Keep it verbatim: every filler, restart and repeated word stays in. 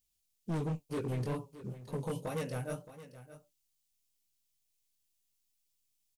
Nhiều công việc của mình thôi, không không quá nhàm chán đâu.